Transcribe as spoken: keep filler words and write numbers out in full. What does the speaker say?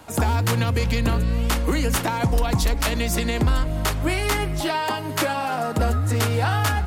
Star we no big enough. Real star boy check any cinema. Real junk crowd, dirty heart.